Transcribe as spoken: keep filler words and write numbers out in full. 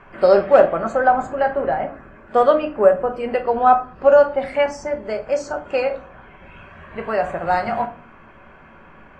todo el cuerpo, no solo la musculatura, ¿eh? Todo mi cuerpo tiende como a protegerse de eso que le puede hacer daño.